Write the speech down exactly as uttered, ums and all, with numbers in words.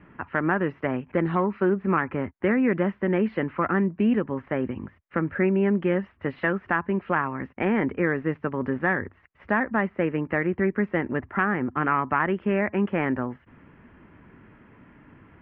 For Mother's Day, then Whole Foods Market. They're your destination for unbeatable savings. From premium gifts to show-stopping flowers and irresistible desserts. Start by saving thirty-three percent with Prime on all body care and candles.